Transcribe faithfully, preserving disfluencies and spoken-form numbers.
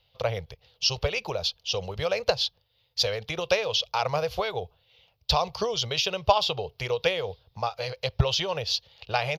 otra gente. Sus películas son muy violentas. Se ven tiroteos, armas de fuego. Tom Cruise, Mission Impossible, tiroteo, explosiones. La gente